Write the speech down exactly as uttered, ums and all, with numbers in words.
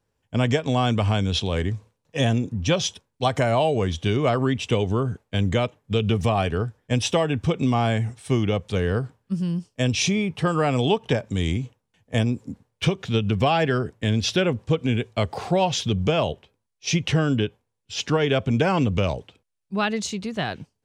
And I get in line behind this lady, and just like I always do, I reached over and got the divider and started putting my food up there. Mm-hmm. And she turned around and looked at me and took the divider, and instead of putting it across the belt, she turned it straight up and down the belt. Why did she do that?